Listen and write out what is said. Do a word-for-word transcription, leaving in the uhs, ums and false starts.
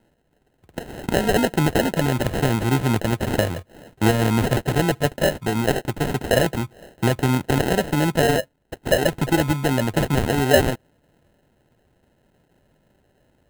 لا لا لست مسألة أن أتفهم ظروف مسألة سهلة، ومش هستغل فجأة بإني أكتب قصة حياتي، لكن أنا عارف إن أنت سألات كتيرة جدا لما تسمع زي ذلك